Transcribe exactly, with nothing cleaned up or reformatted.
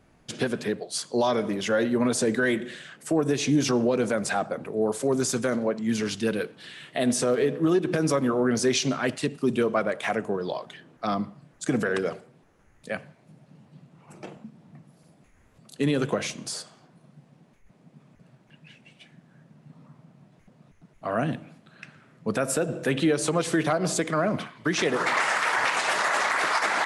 pivot tables, a lot of these, right? You want to say, great, for this user, what events happened, or for this event, what users did it. And so it really depends on your organization. I typically do it by that category log. Um, it's going to vary though. Yeah. Any other questions? All right. With that said, thank you guys so much for your time and sticking around. Appreciate it.